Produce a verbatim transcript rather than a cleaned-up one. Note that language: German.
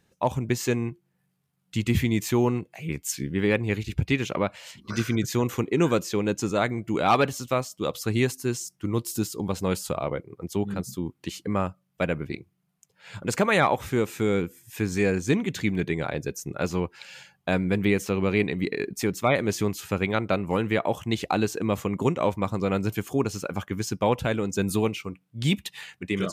auch ein bisschen die Definition, hey, jetzt, wir werden hier richtig pathetisch, aber die Definition von Innovation, ne, zu sagen, du erarbeitest etwas, du abstrahierst es, du nutzt es, um was Neues zu arbeiten. Und so mhm. kannst du dich immer weiter bewegen. Und das kann man ja auch für, für, für sehr sinngetriebene Dinge einsetzen. Also ähm, wenn wir jetzt darüber reden, irgendwie C O zwei Emissionen zu verringern, dann wollen wir auch nicht alles immer von Grund auf machen, sondern sind wir froh, dass es einfach gewisse Bauteile und Sensoren schon gibt, mit denen ja. wir